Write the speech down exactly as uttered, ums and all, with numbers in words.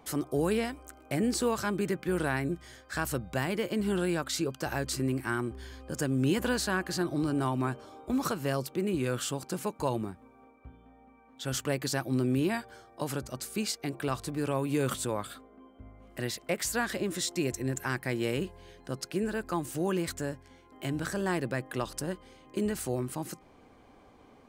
Van Ooyen en zorgaanbieder Plurijn gaven beide in hun reactie op de uitzending aan dat er meerdere zaken zijn ondernomen om geweld binnen jeugdzorg te voorkomen. Zo spreken zij onder meer over het advies- en klachtenbureau jeugdzorg. Er is extra geïnvesteerd in het A K J dat kinderen kan voorlichten en begeleiden bij klachten in de vorm van